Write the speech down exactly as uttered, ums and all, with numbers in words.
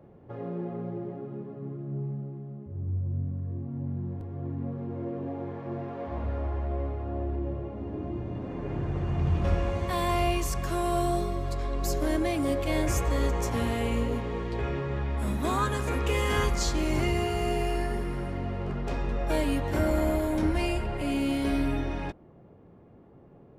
Ice cold, I'm swimming against the tide. I wanna forget you, but you pull me in.